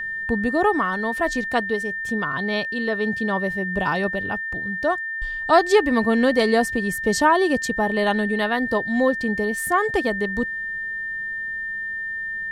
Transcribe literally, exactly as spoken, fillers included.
pubblico romano fra circa due settimane, il ventinove febbraio per l'appunto. Oggi abbiamo con noi degli ospiti speciali che ci parleranno di un evento molto interessante che ha debuttato